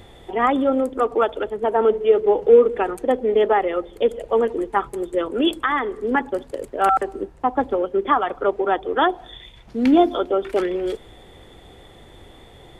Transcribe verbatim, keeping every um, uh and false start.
რაიონულ პროკურატურასა საგამოძიებო ორგანო, სადაც მდებარეობს ეს კონკრეტული სახლ-მუზეუმი, ან იმათოს საქართველოს მთავარ პროკურატურას მიაწოდოს